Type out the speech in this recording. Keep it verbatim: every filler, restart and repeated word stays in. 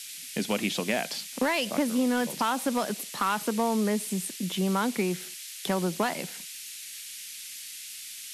is what he shall get. Right, because, you know, it's possible, it's possible Missus G. Moncrief killed his wife.